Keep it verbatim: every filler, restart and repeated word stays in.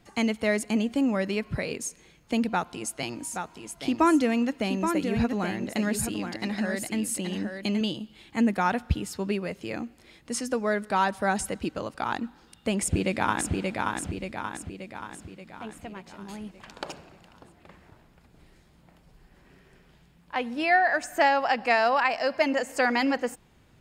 And if there is anything worthy of praise, think about these things. About these things. Keep on doing the things that you have learned and received and heard and seen in me, and the God of peace will be with you. This is the word of God for us, the people of God. Thanks be to God. Be to God. Be to God. Be to God. Be to God. Thanks so much, Emily. A year or so ago, I opened a sermon with a